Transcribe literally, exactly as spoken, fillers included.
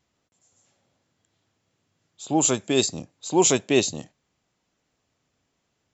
слушать песни слушать песни